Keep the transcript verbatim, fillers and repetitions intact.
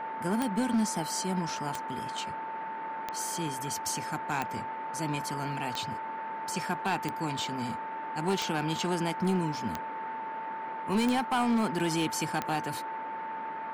Голова Бёрна совсем ушла в плечи. «Все здесь психопаты», — заметил он мрачно. «Психопаты конченые, а больше вам ничего знать не нужно. У меня полно друзей-психопатов».